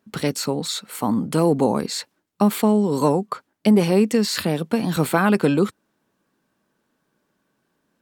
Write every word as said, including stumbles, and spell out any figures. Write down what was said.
pretzels van doughboys, afval, rook en de hete, scherpe en gevaarlijke lucht